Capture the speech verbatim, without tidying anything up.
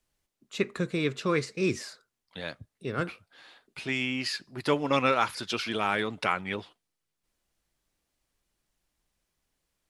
chip cookie of choice is. Yeah. You know? Please, we don't want to have to just rely on Daniel.